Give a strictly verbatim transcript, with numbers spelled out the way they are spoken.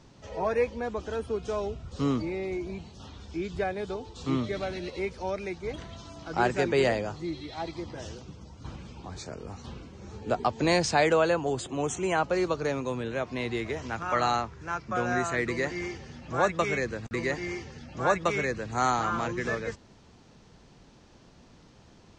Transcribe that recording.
और एक मैं बकरा सोचा हूँ, ये ईद ईद जाने दो, ईद के बाद एक और लेके आर के पे ही आएगा। जी जी आर के पे आएगा माशाल्लाह। अपने साइड वाले मोस्टली यहाँ पर ही बकरे मेरे को मिल रहे हैं, अपने एरिया के नागपड़ा डोंगरी साइड के बहुत बकरे इधर, ठीक है बहुत बकरे इधर। हाँ मार्केट वगैरह